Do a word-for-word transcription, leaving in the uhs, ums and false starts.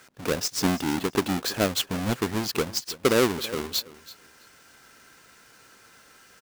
Guests, indeed, at the Duke's house were never his guests, but always hers.